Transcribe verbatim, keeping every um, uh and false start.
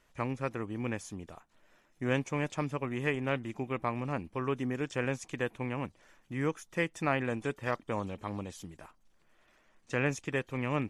병사들을 위문했습니다. 유엔 총회 참석을 위해 이날 미국을 방문한 볼로디미르 젤렌스키 대통령은 뉴욕 스테이튼 아일랜드 대학병원을 방문했습니다. 젤렌스키 대통령은